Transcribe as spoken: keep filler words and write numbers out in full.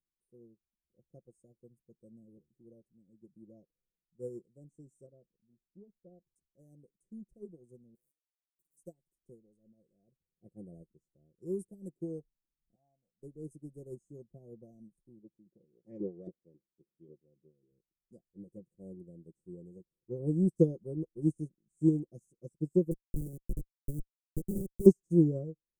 for a couple seconds, but then they would, he would ultimately get beat up. They eventually set up the steel steps and two tables in the stacked tables, I might add. I kind of like this style. It was kind of cool. Um, they basically did a shield power bomb through the two tables. And a reference to shield while doing it. Yeah. And they kept calling them the tree. And they're like, well, we're used to, we're, we're used to seeing a, a specific this trio,